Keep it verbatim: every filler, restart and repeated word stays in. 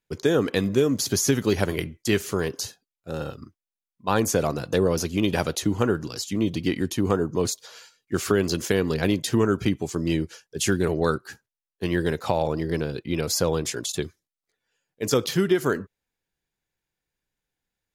with them, and them specifically having a different um, mindset on that. They were always like, you need to have a two hundred list. You need to get your two hundred most, your friends and family. I need two hundred people from you that you're going to work and you're going to call and you're going to, you know, sell insurance to. And so two different